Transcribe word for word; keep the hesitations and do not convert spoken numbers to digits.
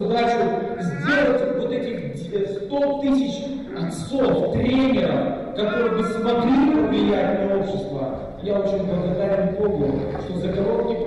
задачу сделать вот этих сто тысяч отцов, тренеров, которые бы смогли повлиять на общество. Я очень благодарен Богу, что за короткий